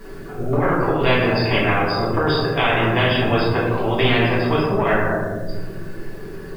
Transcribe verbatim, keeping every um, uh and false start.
Water cooled engines came out, so the first uh, invention was to cool the engines with water.